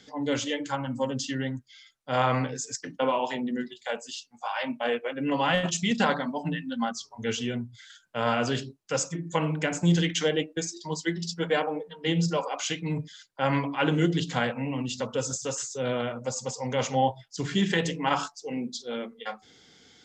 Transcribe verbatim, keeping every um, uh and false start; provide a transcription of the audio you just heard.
engagieren kann im Volunteering. Ähm, es, es gibt aber auch eben die Möglichkeit, sich im Verein bei, bei dem normalen Spieltag am Wochenende mal zu engagieren. Äh, also ich, das gibt von ganz niedrigschwellig bis, ich muss wirklich die Bewerbung mit einem Lebenslauf abschicken, ähm, alle Möglichkeiten. Und ich glaube, das ist das, äh, was, was Engagement so vielfältig macht und äh, ja,